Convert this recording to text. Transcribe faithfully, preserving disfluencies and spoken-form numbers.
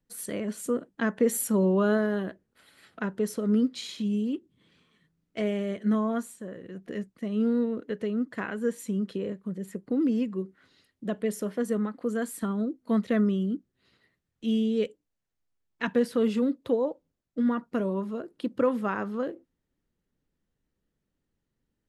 Processo a pessoa a pessoa mentir. É, nossa, eu, te- eu tenho eu tenho um caso assim que aconteceu comigo, da pessoa fazer uma acusação contra mim e a pessoa juntou uma prova que provava